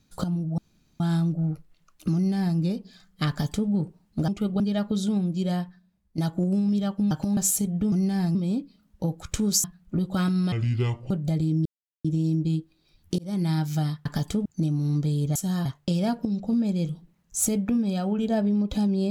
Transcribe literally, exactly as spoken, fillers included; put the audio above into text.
kamu wangu munnange akatugu nga twegwandira kuzungira na kuwumira ku makonga seddu munnange okutuusa lwe kwamalira koddala emirembe era naava akatugu ne mumbeera era ku nkomerero Seddume yawulira bimutamye